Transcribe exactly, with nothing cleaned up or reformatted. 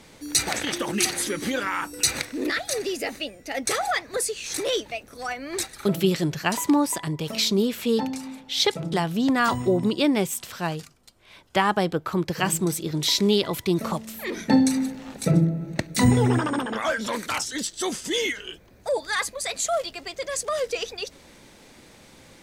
Das ist doch nichts für Piraten. Nein, dieser Winter. Dauernd muss ich Schnee wegräumen. Und während Rasmus an Deck Schnee fegt, schippt Lavina oben ihr Nest frei. Dabei bekommt Rasmus ihren Schnee auf den Kopf. Also, das ist zu viel. Oh, Rasmus, entschuldige bitte, das wollte ich nicht.